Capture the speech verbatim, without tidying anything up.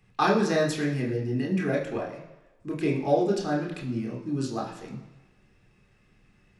I was answering him in an indirect way, looking all the time at Camille, who was laughing.